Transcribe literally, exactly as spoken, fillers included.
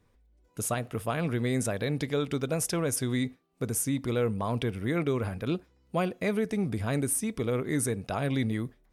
The side profile remains identical to the Duster S U V with a C-pillar mounted rear door handle, while everything behind the C-pillar is entirely new